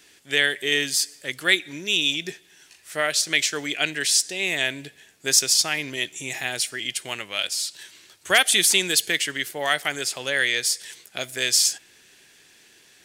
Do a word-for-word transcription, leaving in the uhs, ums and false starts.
there is a great need for us to make sure we understand this assignment he has for each one of us. Perhaps you've seen this picture before. I find this hilarious, of this